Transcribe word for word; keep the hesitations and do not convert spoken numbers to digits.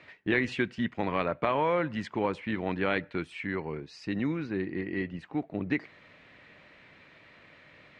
Éric Ciotti prendra la parole, discours à suivre en direct sur CNews et, et, et discours qu'on déclenche.